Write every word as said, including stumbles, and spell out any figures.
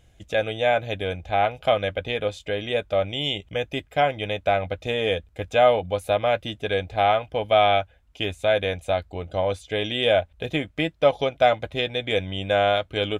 ที่จะอนุญาตให้เดินทางเข้าในประเทศออสเตรเลียตอนนี้แม้ติดค้างอยู่ในต่างประเทศเขาเจ้าบ่สามารถที่จะเดินทางเพราะว่าเขตชายแดนสากลของออสเตรเลียได้ถูกปิดต่อคนต่างประเทศในเดือนมีนาเพื่อลด